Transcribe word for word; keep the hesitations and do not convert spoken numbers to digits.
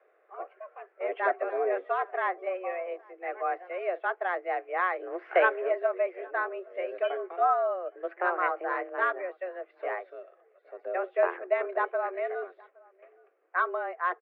Eu, já tô, eu só atrasei esse negócio aí, eu só atrasei a viagem. Não sei. Pra me resolver justamente isso aí, que eu não tô buscar maldade, sabe, os seus oficiais. Então, se eu puder me dar pelo menos amanhã.